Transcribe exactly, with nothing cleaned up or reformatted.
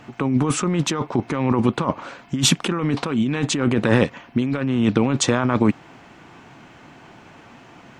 동부 수미 지역 국경으로부터 이십 킬로미터 이내 지역에 대해 민간인 이동을 제한하고 있습니다.